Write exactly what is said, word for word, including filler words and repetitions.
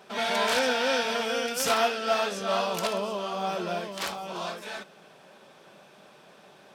sallallahu alaihi